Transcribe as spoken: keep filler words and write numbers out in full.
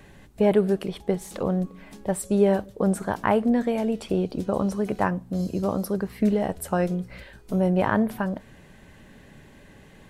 wer du wirklich bist und dass wir unsere eigene Realität über unsere Gedanken, über unsere Gefühle erzeugen. Und wenn wir anfangen,